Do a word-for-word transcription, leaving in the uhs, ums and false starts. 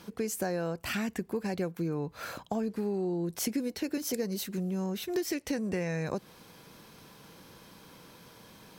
듣고 있어요. 다 듣고 가려고요. 어이구, 지금이 퇴근 시간이시군요. 힘드실 텐데. 어,